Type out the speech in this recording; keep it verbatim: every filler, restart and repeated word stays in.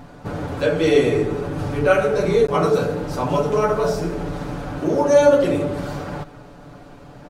දැන් මේ පිටාටින්දගේ මනස සම්මත වුණාට පස්සේ ඕනෑම කෙනෙක්